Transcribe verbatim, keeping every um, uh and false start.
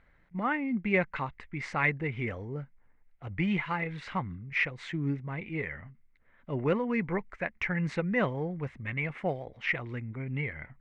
Mine be a cot beside the hill, a beehive's hum shall soothe my ear, a willowy brook that turns a mill with many a fall shall linger near.